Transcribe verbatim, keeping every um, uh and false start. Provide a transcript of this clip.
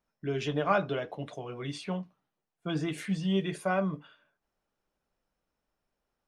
Le général de la contre-révolution faisait fusiller des femmes